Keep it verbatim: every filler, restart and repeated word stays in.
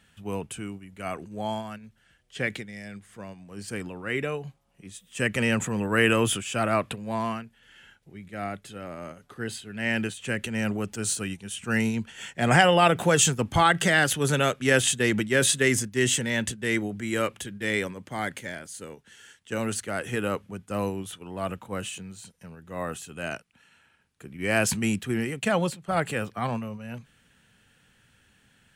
as well, too. We've got Juan checking in from, what do you say, Laredo? He's checking in from Laredo, so shout out to Juan. We got uh, Chris Hernandez checking in with us so you can stream. And I had a lot of questions. The podcast wasn't up yesterday, but yesterday's edition and today will be up today on the podcast. So Jonas got hit up with those with a lot of questions in regards to that. Could you ask me, tweet me, Cal, what's the podcast? I don't know, man.